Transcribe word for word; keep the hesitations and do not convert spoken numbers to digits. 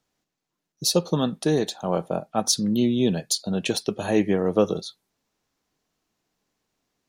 The supplement did, however, add some new units and adjust the behavior of others.